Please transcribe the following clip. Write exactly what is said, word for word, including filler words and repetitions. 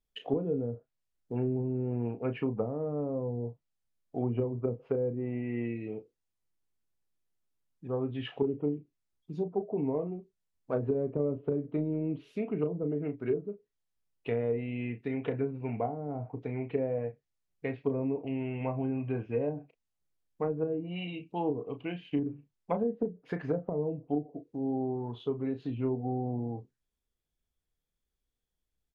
escolha, né? Um Until Dawn, ou jogos da série. Jogos de escolha que eu fiz um pouco o nome, mas é aquela série que tem uns cinco jogos da mesma empresa, que é, e tem um que é dentro de um barco, tem um que é, que é explorando um- uma ruína no deserto. Mas aí, pô, eu prefiro. Mas aí, se você quiser falar um pouco o- sobre esse jogo.